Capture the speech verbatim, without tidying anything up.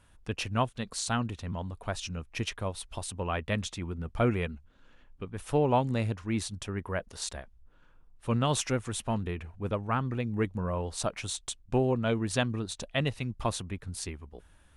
The chinovniks sounded him on the question of Chichikov's possible identity with Napoleon, but before long they had reason to regret the step, for Nozdrev responded with a rambling rigmarole such as bore no resemblance to anything possibly conceivable.